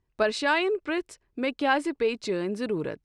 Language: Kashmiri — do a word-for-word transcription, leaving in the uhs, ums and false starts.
پرشاین پرژھ مےٚ کیٛازِ پیٚیہِ چٲنۍ ضروٗرت۔